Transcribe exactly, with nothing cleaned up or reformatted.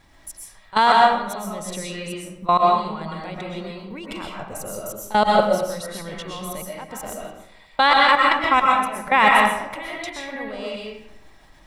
of Unsolved Mysteries, Volume one, by doing recap episodes of those first original six episodes. But as the podcast progressed, I kind of turned away